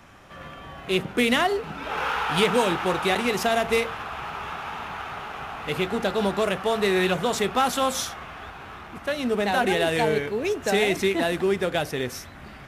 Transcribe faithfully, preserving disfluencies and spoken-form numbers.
Es penal y es gol, porque Ariel Zárate ejecuta como corresponde desde los doce pasos. Está indumentaria la, la de... de Cubito, sí, ¿eh? sí, la de Cubito Cáceres.